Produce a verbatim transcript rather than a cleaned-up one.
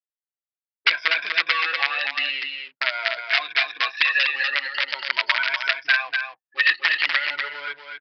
Yeah, so that puts a bow on the uh, college basketball season. We are going to touch on some alumni stuff now. We just mentioned Brandon Underwood.